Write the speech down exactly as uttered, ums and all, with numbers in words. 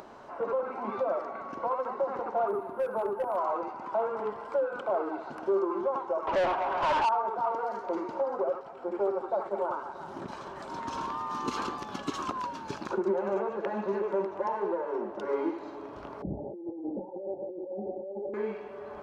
Supporting research, following second place, Limbo Guy, and in third place, the Rock Doctor, and Alex Alenti pulled up before the second lap. Could we have a representative from Volvo, please?